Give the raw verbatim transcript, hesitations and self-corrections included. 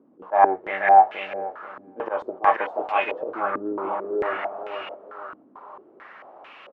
back and back and adjust the process to take it to my room.